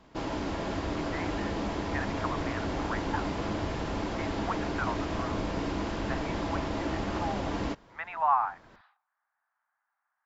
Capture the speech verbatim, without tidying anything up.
Many lives.